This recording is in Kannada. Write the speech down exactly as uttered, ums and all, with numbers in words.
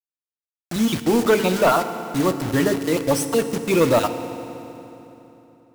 ಈ ಹೂಗಳನ್ನೆಲ್ಲ ಇವತ್ತು ಬೆಳಗ್ಗೆ ಹೊಸದಾಗಿ ಸಿಕ್ಕಿರೋದ.